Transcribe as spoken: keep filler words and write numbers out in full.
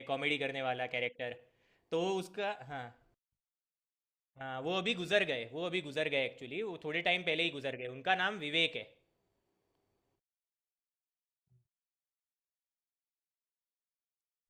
Comedy करने वाला character. तो उसका हाँ हाँ, वो अभी गुजर गए, वो अभी गुजर गए एक्चुअली, वो थोड़े टाइम पहले ही गुजर गए। उनका नाम विवेक है।